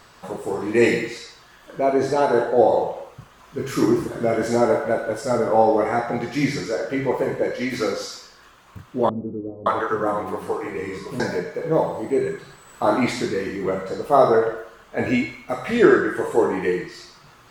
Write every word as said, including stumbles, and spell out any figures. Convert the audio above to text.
for forty days. That is not at all the truth. That is not a, that, that's not at all what happened to Jesus. That people think that Jesus wandered around, wandered around for forty days. No, he didn't. On Easter Day, he went to the Father, and he appeared for forty days.